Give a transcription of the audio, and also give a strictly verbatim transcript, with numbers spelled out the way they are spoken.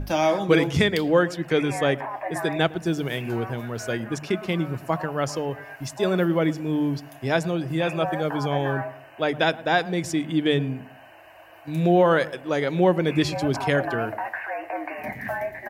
But again, it works because it's like, it's the nepotism angle with him where it's like, this kid can't even fucking wrestle. He's stealing everybody's moves. He has no, he has nothing of his own. Like that, that makes it even more, like more of an addition to his character.